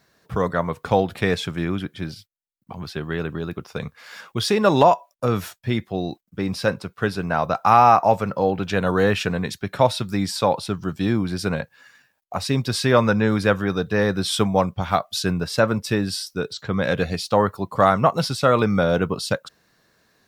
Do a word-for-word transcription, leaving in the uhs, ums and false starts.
program of cold case reviews, which is obviously a really, really good thing. We're seeing a lot of people being sent to prison now that are of an older generation, and it's because of these sorts of reviews, isn't it? I seem to see on the news every other day there's someone perhaps in the seventies that's committed a historical crime, not necessarily murder, but sex